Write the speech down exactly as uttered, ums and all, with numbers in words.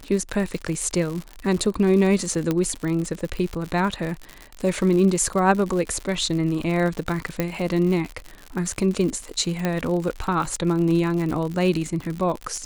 She was perfectly still, and took no notice of the whisperings of the people about her, though from an indescribable expression in the air of the back of her head and neck, I was convinced that she heard all that passed among the young and old ladies in her box.